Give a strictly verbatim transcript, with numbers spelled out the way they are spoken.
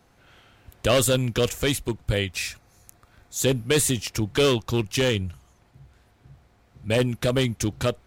Doesn't got Facebook page. Send message to girl called Jane. Men coming to cut